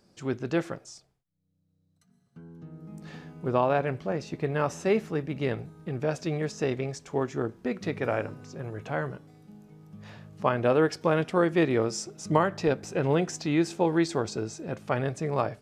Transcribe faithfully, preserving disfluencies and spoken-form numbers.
with the difference. With all that in place, you can now safely begin investing your savings towards your big ticket items in retirement. Find other explanatory videos, smart tips, and links to useful resources at Financing Life